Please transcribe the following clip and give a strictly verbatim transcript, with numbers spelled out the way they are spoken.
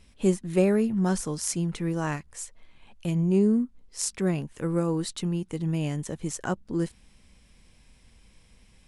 His very muscles seemed to relax, and new strength arose to meet the demands of his uplifted